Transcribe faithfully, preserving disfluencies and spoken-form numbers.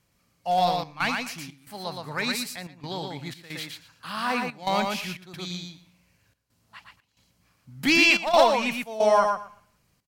almighty, full of grace and glory, he says, I want you to be like me. Be holy, for